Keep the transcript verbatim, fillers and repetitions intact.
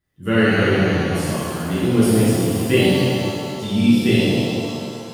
Very, very heavy on the softer. And it almost makes me think, do you think